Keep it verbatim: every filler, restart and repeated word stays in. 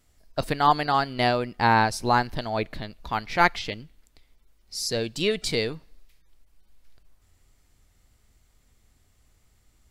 a phenomenon known as lanthanoid con contraction. So due to